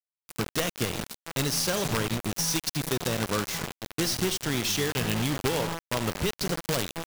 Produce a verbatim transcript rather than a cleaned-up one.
for decades and is celebrating its sixty-fifth anniversary. This history is shared in a new book, From the Pit to the Plate,